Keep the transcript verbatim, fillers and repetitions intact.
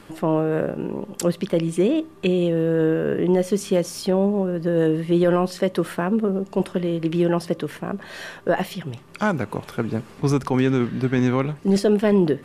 enfants euh, hospitalisés et euh, une association de violences faites aux femmes, euh, contre les, les violences faites aux femmes, euh, affirmée. Ah d'accord, très bien. Vous êtes combien de, de bénévoles ? Nous sommes vingt-deux.